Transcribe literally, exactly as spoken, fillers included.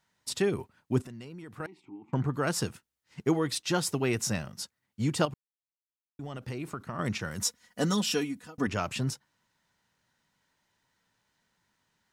too, with the Name Your Price tool from Progressive. It works just the way it sounds. You tell you want to pay for car insurance, and they'll show you coverage options